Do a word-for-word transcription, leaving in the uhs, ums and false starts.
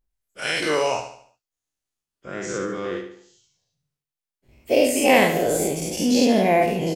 Thank you all. Thanks, everybody. Thanks again for listening to Teaching American